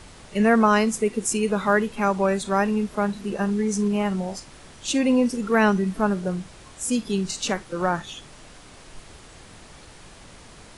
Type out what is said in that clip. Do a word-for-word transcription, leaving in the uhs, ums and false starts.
In their minds they could see the hardy cowboys riding in front of the unreasoning animals, shooting into the ground in front of them, seeking to check the rush.